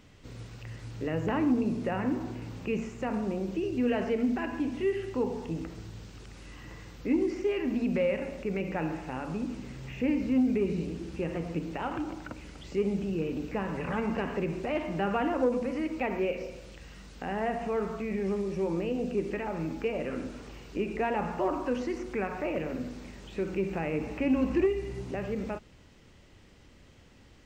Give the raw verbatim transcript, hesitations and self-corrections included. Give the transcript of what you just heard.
Las ai mitan che s'han mentit, io las hem pati sus coqui. Un ser d'hiver che me calfavi, chez un besi che repetavi, sentien qu'un gran catrepès davant la bon pes callès. Eh, fortunosament que trabuquèron, e qu'à la porta s'esclafèron, so que faèt que lo trut la gent